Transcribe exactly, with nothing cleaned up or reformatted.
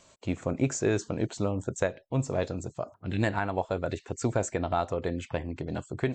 die von X ist, von Y, für Z und so weiter und so fort. Und in einer Woche werde ich per Zufallsgenerator den entsprechenden Gewinner verkünden.